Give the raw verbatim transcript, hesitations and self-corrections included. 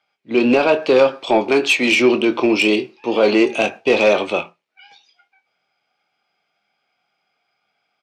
Le narrateur prend vingt-huit jours de congé pour aller à Pererva.